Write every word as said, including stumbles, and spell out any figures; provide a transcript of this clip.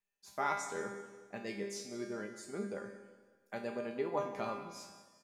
faster, and they get smoother and smoother. And then when a new one comes,